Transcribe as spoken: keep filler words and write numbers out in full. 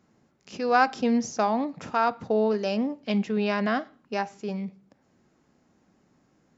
Quah Kim Song Chua Poh Leng and Juliana Yasin